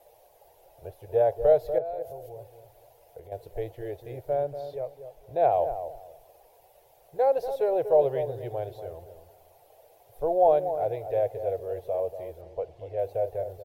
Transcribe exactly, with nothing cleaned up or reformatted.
Mister Dak Prescott against the Patriots defense. Now, not necessarily for all the reasons you might assume. For one, I think Dak has had a very solid season, but he has had tendencies